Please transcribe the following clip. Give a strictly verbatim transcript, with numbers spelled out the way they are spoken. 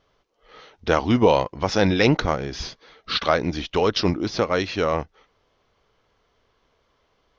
Darüber, was ein Lenker ist, streiten sich Deutsche und Österreicher.